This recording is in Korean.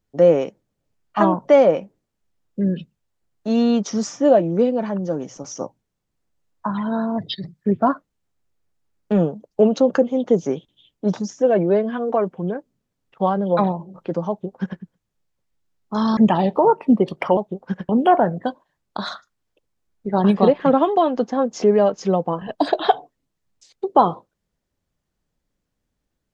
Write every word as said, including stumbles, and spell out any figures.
네. 어, 한때 음. 이 주스가 유행을 한 적이 있었어. 아, 주스가? 응, 엄청 큰 힌트지. 이 주스가 유행한 걸 보면 좋아하는 것 어. 같기도 하고. 아, 근데 알 것 같은데 이거 더 하고. 뭔다라니까? 아, 이거 아, 아닌 것 그래? 같아. 그럼 한 번 또 참 질러, 질러봐. 수박.